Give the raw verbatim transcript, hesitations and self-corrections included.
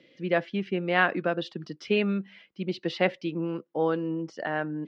wieder viel, viel mehr über bestimmte Themen, die mich beschäftigen. Und ähm,